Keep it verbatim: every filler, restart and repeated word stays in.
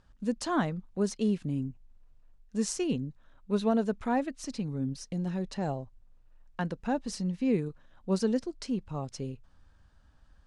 The time was evening. The scene was one of the private sitting rooms in the hotel, and the purpose in view was a little tea party.